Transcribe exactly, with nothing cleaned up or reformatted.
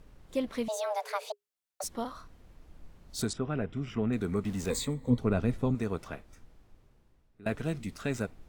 Quelle prévision de trafic sport? Ce sera la douze journée de mobilisation contre la réforme des retraites. La grève du treize avril